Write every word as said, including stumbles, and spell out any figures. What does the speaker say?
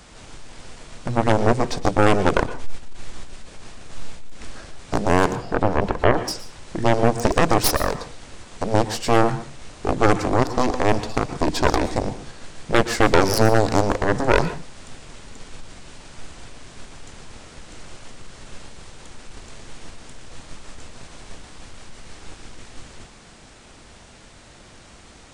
And we're going to move it to the very middle. And then, holding on to Alt, we're going to move the other side. The mixture will go directly on top of each other. You can make sure by zooming in all the way.